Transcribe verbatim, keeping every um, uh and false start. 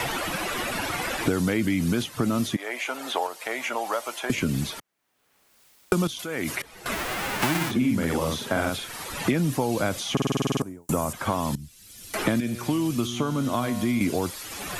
There may be mispronunciations or occasional repetitions. A mistake. Please email us at info at sermon radio dot com and include the sermon I D or